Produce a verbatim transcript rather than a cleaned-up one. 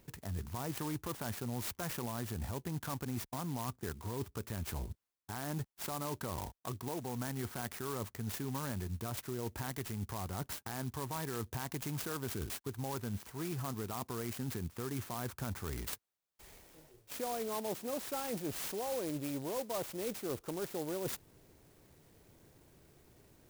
and advisory professionals specialize in helping companies unlock their growth potential. And Sonoco, a global manufacturer of consumer and industrial packaging products and provider of packaging services with more than three hundred operations in thirty-five countries. Showing almost no signs of slowing, the robust nature of commercial real estate